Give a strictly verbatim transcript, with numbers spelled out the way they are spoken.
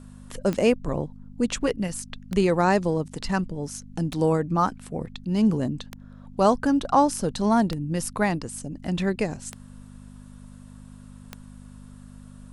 of April, which witnessed the arrival of the Temples and Lord Montfort in England, welcomed also to London Miss Grandison and her guests.